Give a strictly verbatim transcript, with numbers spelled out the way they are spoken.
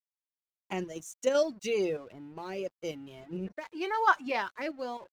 And they still do, in my opinion. You know what? Yeah, I will.